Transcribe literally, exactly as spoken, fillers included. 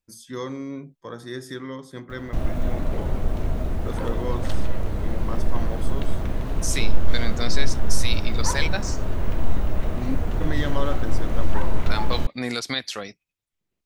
atención, por así decirlo, siempre me fui como por los juegos como más famosos. Sí, pero entonces, sí, ¿y los Zeldas? Nunca me ha llamado la atención tampoco. Tampoco, ni los Metroid.